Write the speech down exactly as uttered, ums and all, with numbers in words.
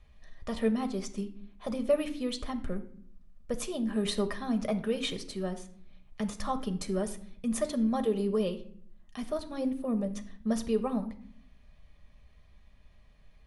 that her Majesty had a very fierce temper, but seeing her so kind and gracious to us, and talking to us in such a motherly way, I thought my informant must be wrong.